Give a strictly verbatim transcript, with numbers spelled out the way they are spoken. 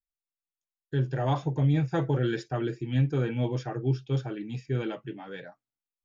El trabajo comienza por el establecimiento de nuevos arbustos al inicio de la primavera.